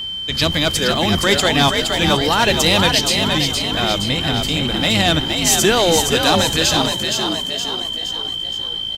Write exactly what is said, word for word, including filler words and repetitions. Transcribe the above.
Jumping up to their own crates right now, doing a lot of damage to the uh, Mayhem team, but Mayhem still the dominant position.